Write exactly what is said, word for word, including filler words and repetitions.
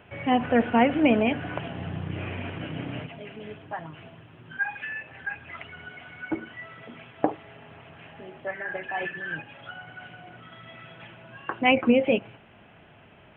After five minutes. five minutes pa lang. Wait for another five minutes. Nice music.